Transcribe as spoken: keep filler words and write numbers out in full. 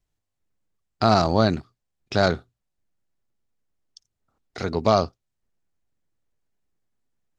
Ah, bueno, claro, recopado.